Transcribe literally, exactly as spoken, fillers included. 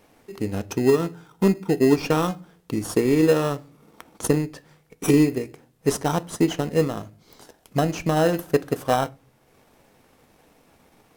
die Natur und Purusha, die Seele, sind ewig. Es gab sie schon immer. Manchmal wird gefragt,